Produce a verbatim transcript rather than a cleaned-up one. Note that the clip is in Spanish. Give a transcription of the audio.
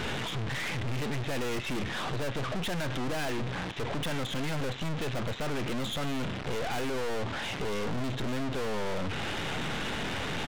Dice Pensale decir, o sea, se escucha natural, se escuchan los sonidos de los sintes a pesar de que no son eh, algo, eh, un instrumento